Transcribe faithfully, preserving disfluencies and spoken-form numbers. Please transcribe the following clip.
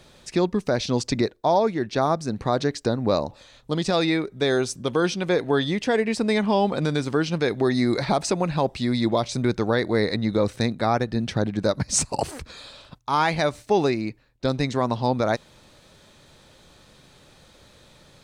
skilled professionals to get all your jobs and projects done well. Let me tell you, there's the version of it where you try to do something at home, and then there's a version of it where you have someone help you, you watch them do it the right way, and you go, thank God I didn't try to do that myself. I have fully done things around the home that I...